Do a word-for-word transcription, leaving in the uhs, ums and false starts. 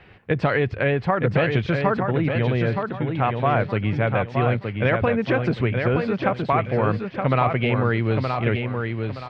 It's hard. It's it's hard to it's bench. Hard, it's just it's hard, hard to believe he only has two top fives. Like he's had that ceiling. And they're playing the Jets this week, so this is a tough spot for him coming off a game where he was, you know,